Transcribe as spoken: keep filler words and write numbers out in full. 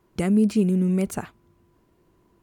ìdá méjì nínú mẹ́ta.